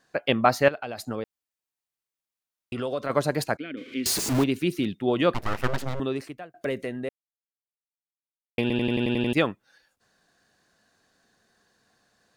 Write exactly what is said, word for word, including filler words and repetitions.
en base a las novedades. Y luego otra cosa que está claro, es muy difícil tú o yo, que conocemos el mundo digital, pretender en la